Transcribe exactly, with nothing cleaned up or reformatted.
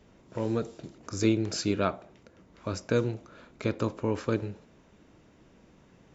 Promethazine Syrup Fastum Ketoprofen